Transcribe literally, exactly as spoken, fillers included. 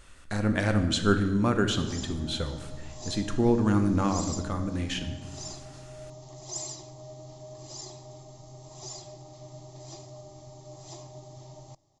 Adam Adams heard him mutter something to himself as he twirled around the knob of the combination.